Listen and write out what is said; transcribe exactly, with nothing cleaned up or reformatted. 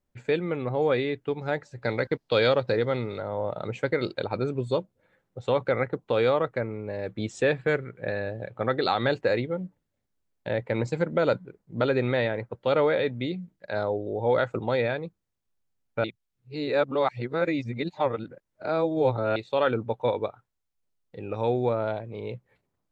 الفيلم ان هو ايه، توم هانكس كان راكب طياره تقريبا، هو مش فاكر الاحداث بالظبط، بس هو كان راكب طياره، كان آه، بيسافر، آه، كان راجل اعمال تقريبا، آه، كان مسافر بلد بلد ما يعني، فالطياره وقعت بيه، آه، وهو وقع في الميه يعني. هي قبل حوار يزيد الحر، او هيصارع للبقاء بقى، اللي هو يعني